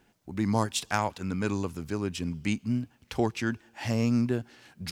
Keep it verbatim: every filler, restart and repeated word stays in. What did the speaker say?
would be marched out in the middle of the village and beaten, tortured, hanged,